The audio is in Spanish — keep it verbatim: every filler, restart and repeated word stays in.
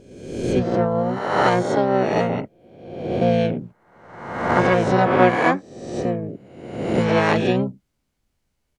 Si yo paso eh, eh, atraveso la puerta eh, de alguien